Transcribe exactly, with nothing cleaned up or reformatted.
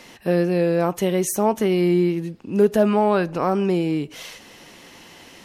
euh, intéressantes, et notamment euh, un de mes